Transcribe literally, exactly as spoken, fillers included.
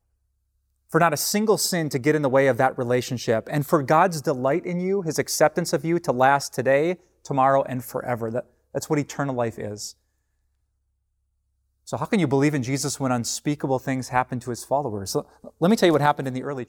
for not a single sin to get in the way of that relationship, and for God's delight in you, His acceptance of you to last today, tomorrow, and forever. That, that's what eternal life is. So how can you believe in Jesus when unspeakable things happen to His followers? So let me tell you what happened in the early church.